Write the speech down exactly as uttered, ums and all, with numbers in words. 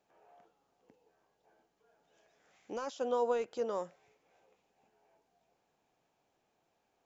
наше новое кино